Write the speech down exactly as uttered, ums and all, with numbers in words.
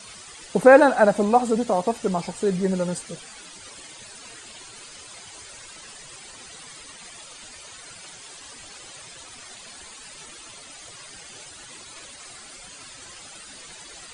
وفعلا انا في اللحظه دي تعاطفت مع شخصيه جيمي لانستر.